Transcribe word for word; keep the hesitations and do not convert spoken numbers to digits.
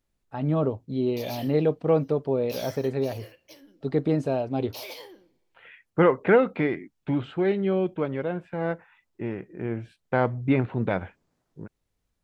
añoro y anhelo pronto poder hacer ese viaje. ¿Tú qué piensas, Mario? Pero creo que tu sueño, tu añoranza eh, está bien fundada.